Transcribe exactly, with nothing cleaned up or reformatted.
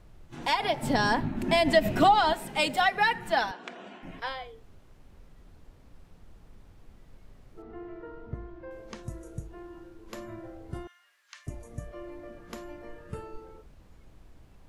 editor, and of course, a director. I...